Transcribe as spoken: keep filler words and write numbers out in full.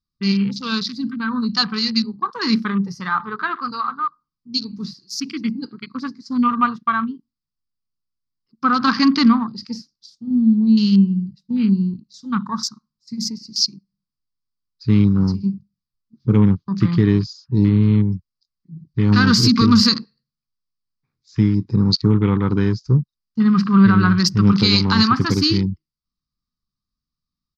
de eso, sois el primer mundo y tal, pero yo digo, ¿cuánto de diferente será? Pero claro, cuando hablo, digo, pues sí que es distinto, porque cosas que son normales para mí, para otra gente no, es que es, es muy, es muy, es una cosa. Sí, sí, sí, sí. Sí, no. Sí. Pero bueno, si Ok. quieres, eh, Claro, digamos, es sí, que podemos, eh, sí, tenemos que volver a hablar de esto tenemos que volver a hablar de en, esto, en otra porque llamada, si además te parece así, bien.